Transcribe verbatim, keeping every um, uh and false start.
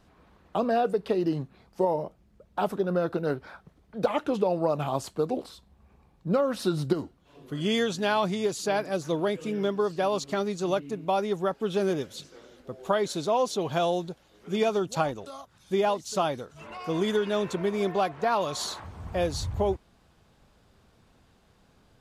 I'm advocating for African-American nurses. Doctors don't run hospitals. Nurses do. For years now, he has sat as the ranking member of Dallas County's elected body of representatives. But Price has also held the other title, the outsider, the leader known to many in Black Dallas as, quote,